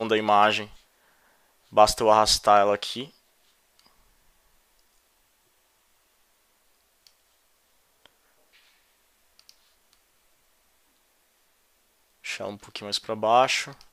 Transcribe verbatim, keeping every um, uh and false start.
da imagem, basta eu arrastar ela aqui. Deixar um pouquinho mais para baixo.